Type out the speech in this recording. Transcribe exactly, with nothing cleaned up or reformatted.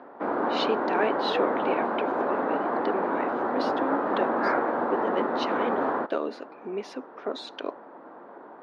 She died shortly after following the mifepristone dose with a vaginal dose of misoprostol.